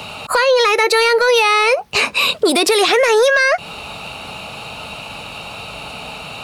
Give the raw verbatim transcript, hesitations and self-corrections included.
欢迎来到中央公园，你对这里还满意吗？